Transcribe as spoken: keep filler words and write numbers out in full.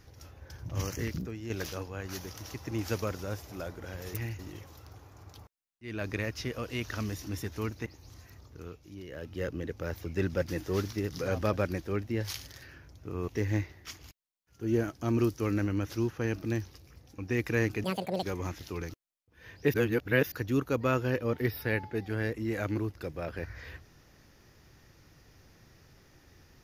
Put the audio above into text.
और एक तो ये लगा हुआ है, ये देखिए कितनी ज़बरदस्त लग रहा है ये ये लग रहा है अच्छे। और एक हम इसमें से तोड़ते, तो ये आ गया मेरे पास, तो दिलबर ने तोड़ दिया, बाबर ने तोड़ दिया। तो हैं तो ये अमरूद तोड़ने में मसरूफ़ है अपने, देख रहे हैं कि वहाँ से तोड़ेंगे। इस साइड खजूर का बाग है और इस साइड पे जो है ये अमरूद का बाग है।